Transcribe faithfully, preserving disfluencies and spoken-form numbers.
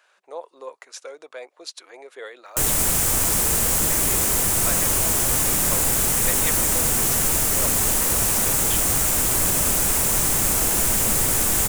not look as though the bank was doing a very large job. I have and everyone was